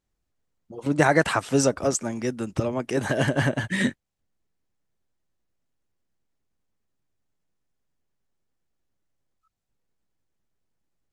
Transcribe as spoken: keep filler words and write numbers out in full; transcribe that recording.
المفروض دي حاجة تحفزك اصلا جدا طالما كده.